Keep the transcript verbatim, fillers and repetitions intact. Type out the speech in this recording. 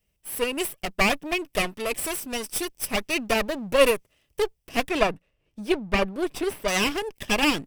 سٲنس apartment complexes منٛز چھ ژھۄٹہٕ ڈبہٕ بٔرتھ تہٕ پھیکہٕ لد۔ یہ بدبو چھ سیاحن کھران۔